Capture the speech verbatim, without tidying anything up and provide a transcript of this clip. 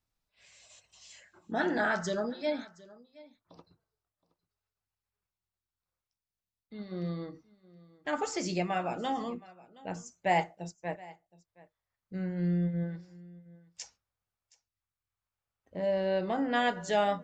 Mannaggia, non mi viene. Mm. No, forse si chiamava. No, non. Aspetta, aspetta. Mm. Eh, mannaggia.